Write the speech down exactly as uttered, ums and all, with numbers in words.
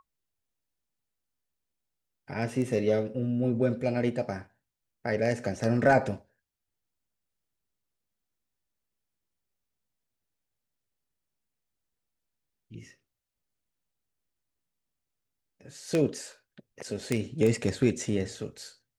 Ah, sí, sería un muy buen plan ahorita para ir a descansar un rato. Y s- Suits, eso sí, yo es que Suits sí es Suits.